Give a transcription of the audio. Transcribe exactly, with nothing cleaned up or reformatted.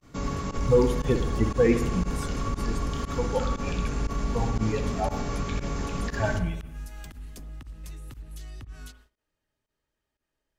Most typically placed in this consist of cobalt and chromium alloy and cadmium.